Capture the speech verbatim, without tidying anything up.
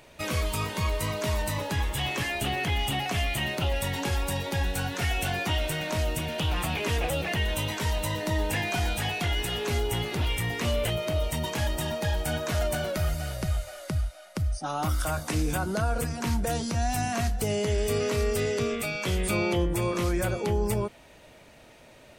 Sa kakihanarın beyete